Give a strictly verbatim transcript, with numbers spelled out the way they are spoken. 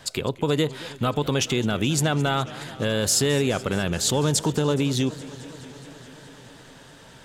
odpovede. No a potom ešte jedna významná e, séria pre najmä slovenskú televíziu.